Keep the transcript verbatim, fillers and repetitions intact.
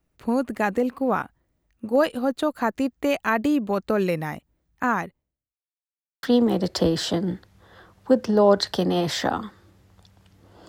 ᱯᱷᱟᱹᱫᱽ ᱜᱟᱫᱮᱞ ᱠᱚᱣᱟᱜ ᱜᱚᱡ ᱦᱚᱪᱚ ᱠᱷᱟᱹᱛᱤᱨᱛᱮ ᱟᱹᱰᱤᱭ ᱵᱚᱛᱚᱨ ᱞᱮᱱᱟᱭ ᱟᱨ Premeditation with Lord Ganesha.